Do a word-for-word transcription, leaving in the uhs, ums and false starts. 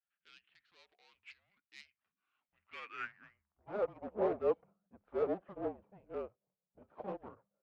and it kicks off on June eighth. We've got a, a, a lineup. It's uh, eighteen A, yeah, it's Clover.